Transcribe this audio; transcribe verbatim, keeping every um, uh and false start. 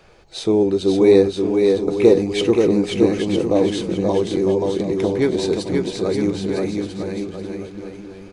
Soul is a way, is a way of getting structural information about molecules in computer systems. I use, I use, I use.